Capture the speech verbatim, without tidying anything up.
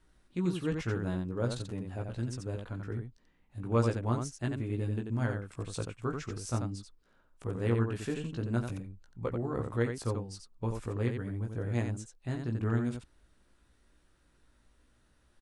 He was richer than the rest of the inhabitants of that country, and was at once envied and admired for such virtuous sons, for they were deficient in nothing, but were of great souls, both for laboring with their hands and enduring of